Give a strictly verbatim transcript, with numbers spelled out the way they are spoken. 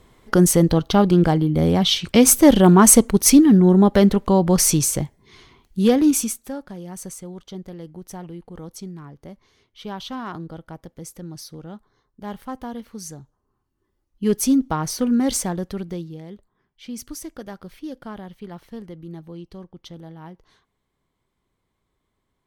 când se întorceau din Galileea și Ester rămase puțin în urmă pentru că obosise. El insistă ca ea să se urce în teleguța lui cu roți înalte și așa încărcată peste măsură, dar fata refuză. Eu țin pasul, merse alături de el și îi spuse că dacă fiecare ar fi la fel de binevoitor cu celălalt,